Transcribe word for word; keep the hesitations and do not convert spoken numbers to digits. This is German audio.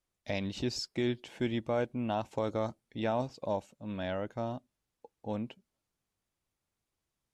Ähnliches gilt für die beiden Nachfolger "Youth of America" und